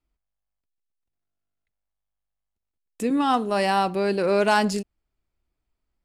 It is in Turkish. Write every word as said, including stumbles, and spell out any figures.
Değil mi abla ya, böyle öğrenci